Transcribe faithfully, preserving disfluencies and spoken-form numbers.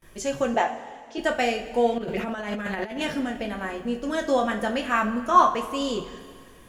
ไม่ใช่คนแบบที่จะไปโกงหรือไปทำอะไรมันนะและเนี่ยคือมันเป็นอะไรมีตัวเมื่อตัวมันจะไม่ทำมึงก็ออกไปสิ